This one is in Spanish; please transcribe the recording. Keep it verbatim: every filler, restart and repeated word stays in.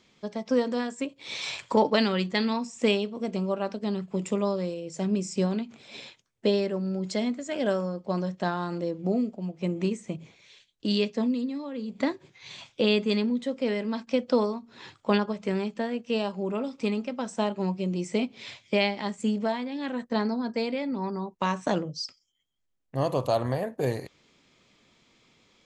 ¿Lo está estudiando es así? Co- Bueno, ahorita no sé porque tengo rato que no escucho lo de esas misiones, pero mucha gente se graduó cuando estaban de boom, como quien dice. Y estos niños ahorita eh, tienen mucho que ver más que todo con la cuestión esta de que a juro los tienen que pasar, como quien dice, eh, así vayan arrastrando materia, no, no, pásalos. No, totalmente.